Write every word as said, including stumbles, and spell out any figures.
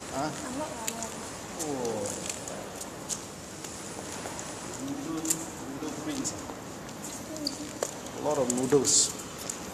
Hah? Oh. Noodle, noodle drinks. A lot of noodles.